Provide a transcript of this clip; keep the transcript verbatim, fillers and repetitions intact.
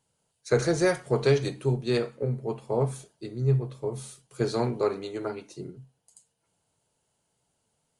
Cette réserve protège des tourbières ombrotrophes et minérotrophes présentes dans les milieux maritimes.